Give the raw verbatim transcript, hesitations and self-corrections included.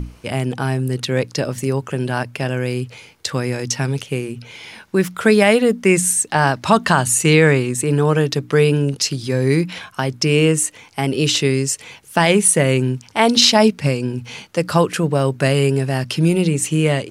and I'm the director of the Auckland Art Gallery Toi o Tamaki. We've created this uh, podcast series in order to bring to you ideas and issues facing and shaping the cultural well-being of our communities here